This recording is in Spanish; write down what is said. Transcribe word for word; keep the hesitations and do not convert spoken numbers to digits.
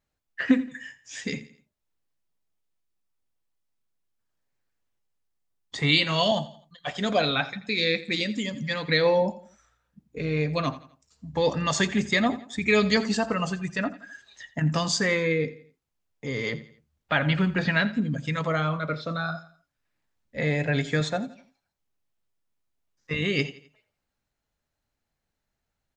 Sí. Sí, no. Me imagino para la gente que es creyente, yo, yo no creo, eh, bueno, un po- no soy cristiano, sí creo en Dios quizás, pero no soy cristiano. Entonces, eh, para mí fue impresionante, y me imagino para una persona eh, religiosa. Sí,